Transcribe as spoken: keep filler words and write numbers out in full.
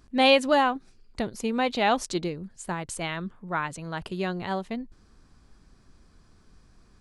May as well. Don't see much else to do, sighed Sam, rising like a young elephant.